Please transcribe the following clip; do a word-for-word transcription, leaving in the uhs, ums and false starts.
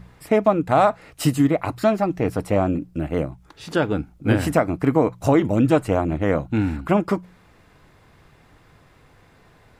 세 번 다 지지율이 앞선 상태에서 제안을 해요. 시작은. 네. 시작은. 그리고 거의 먼저 제안을 해요. 음. 그럼 그